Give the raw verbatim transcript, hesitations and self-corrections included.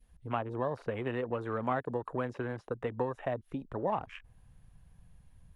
You might as well say that it was a remarkable coincidence that they both had feet to wash.